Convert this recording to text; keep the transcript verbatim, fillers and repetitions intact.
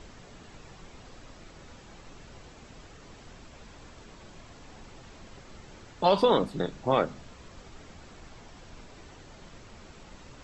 あ、そうなんですね。はい。